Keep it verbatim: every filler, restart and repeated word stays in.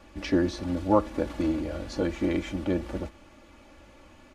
and the work that the uh, association did for the